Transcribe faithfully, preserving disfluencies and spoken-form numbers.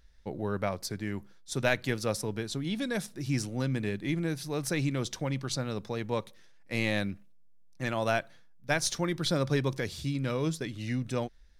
what we're about to do. So that gives us a little bit. So even if he's limited, even if, let's say he knows twenty percent of the playbook and, and all that, that's twenty percent of the playbook that he knows that you don't.